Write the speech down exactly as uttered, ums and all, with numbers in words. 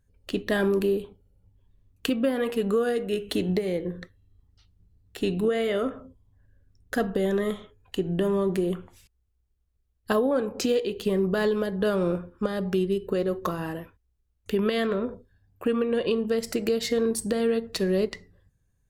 ki tamgi ki bene kigoyogi ki del kigweyo ka bene kidongogi. Awun tye i kin bal madongo ma abili kwedo kore pi meno Criminal Investigations Directorate